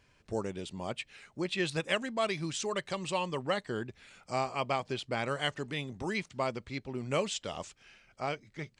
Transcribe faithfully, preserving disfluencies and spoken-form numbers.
reported as much, which is that everybody who sort of comes on the record uh, about this matter after being briefed by the people who know stuff uh,